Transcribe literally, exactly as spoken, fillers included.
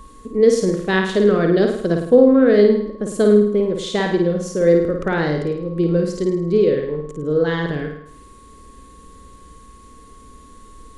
Neatness and fashion are enough for the former, and a something of shabbiness or impropriety will be most endearing to the latter.